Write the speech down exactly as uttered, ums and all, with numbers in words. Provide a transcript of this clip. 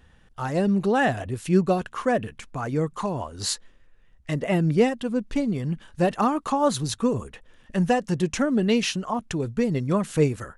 I am glad if you got credit by your cause, and am yet of opinion that our cause was good, and that the determination ought to have been in your favour.